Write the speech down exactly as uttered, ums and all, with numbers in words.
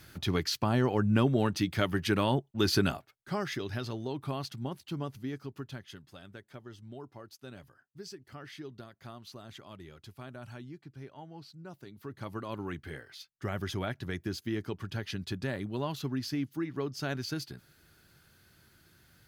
To expire or no warranty coverage at all? Listen up. CarShield has a low-cost month-to-month vehicle protection plan that covers more parts than ever. Visit carshield.com slash audio to find out how you could pay almost nothing for covered auto repairs. Drivers who activate this vehicle protection today will also receive free roadside assistance.